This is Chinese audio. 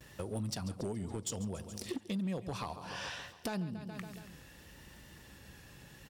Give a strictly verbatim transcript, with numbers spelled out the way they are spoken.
呃，我们讲的国语或中文，诶，那没有不好，但